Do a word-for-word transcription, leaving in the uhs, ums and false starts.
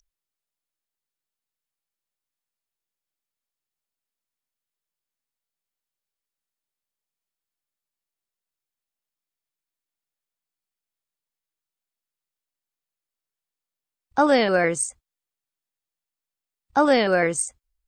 Allures, allures.